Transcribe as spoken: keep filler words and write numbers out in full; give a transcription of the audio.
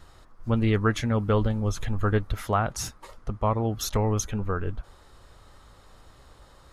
When the original building was converted to flats, the bottle store was converted.